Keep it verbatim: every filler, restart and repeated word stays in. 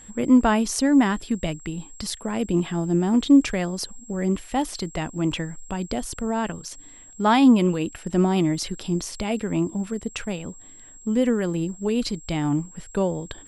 written by Sir Matthew Begbie, describing how the mountain trails were infested that winter by desperados, lying in wait for the miners who came staggering over the trail, literally weighted down with gold.